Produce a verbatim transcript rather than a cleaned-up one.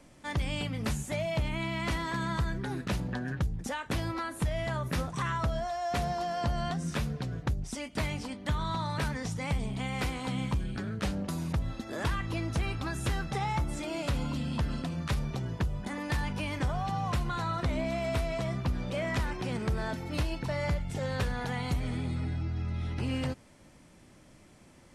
My name in sand. Talk to myself for hours. See things you don't understand. I can take myself dancing, and I can hold my own head. Yeah, I can love me better than you.